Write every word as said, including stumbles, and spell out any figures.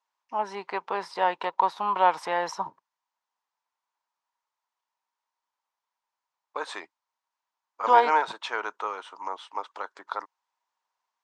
Así que pues ya hay que acostumbrarse a eso. Pues sí, a ¿Tú mí se ahí me hace chévere todo eso, más, más práctico.